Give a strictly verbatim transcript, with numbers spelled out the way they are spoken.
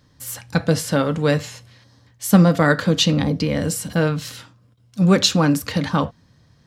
episode with some of our coaching ideas of which ones could help.